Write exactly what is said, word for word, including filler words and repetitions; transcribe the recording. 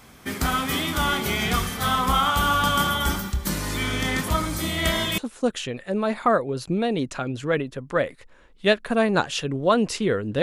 Affliction, and my heart was many times ready to break, yet could I not shed one tear in their